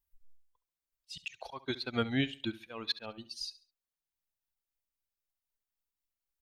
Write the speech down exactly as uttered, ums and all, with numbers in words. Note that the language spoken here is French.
Si tu crois que ça m'amuse de faire le service.